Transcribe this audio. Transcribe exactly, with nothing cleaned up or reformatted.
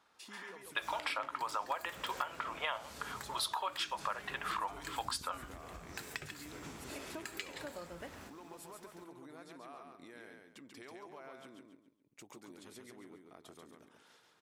The contract was awarded to Andrew Young, whose coach operated from Foxton. 물론 뭐 스마트폰으로 보긴 하지만 예, 좀 대형으로 봐야 좀 좋거든요. 잘생겨 보이고. 아, 죄송합니다.